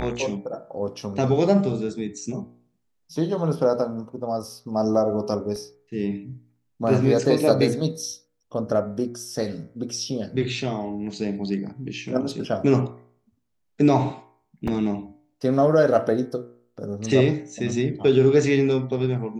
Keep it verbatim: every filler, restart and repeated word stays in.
Ocho. Contra ocho Tampoco millones. tantos de Smiths, ¿no? Sí, yo me lo esperaba también un poquito más, más largo, tal vez. Sí. De Bueno, Smiths fíjate, contra está The Big, Smiths contra Big Sen, Big Sean. Big Sean, no sé cómo se diga. Big ¿No lo Sean, he sí. escuchado? No, no, no, no. Tiene un aura de raperito, pero es un rap. Sí, sí, sí. Pero yo creo que sigue siendo tal vez mejor